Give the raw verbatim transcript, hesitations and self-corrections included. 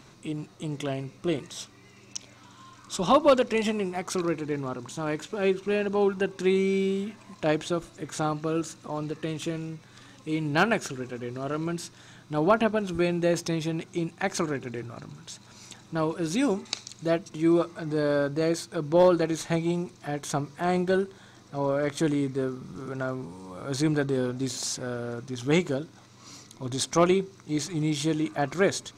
in inclined planes. So how about the tension in accelerated environments? Now I, exp I explained about the three types of examples on the tension in non-accelerated environments. Now what happens when there is tension in accelerated environments? Now assume that you uh, the, there is a ball that is hanging at some angle, or actually the now assume that the, this uh, this vehicle or this trolley is initially at rest.